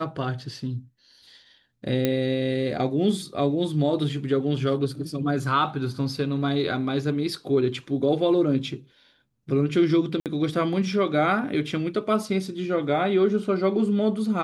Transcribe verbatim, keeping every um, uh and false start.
à parte, assim. É, alguns, alguns modos, tipo, de alguns jogos que são mais rápidos estão sendo mais, a mais a minha escolha, tipo, igual o Valorant. Valorant é um jogo também que eu gostava muito de jogar, eu tinha muita paciência de jogar e hoje eu só jogo os modos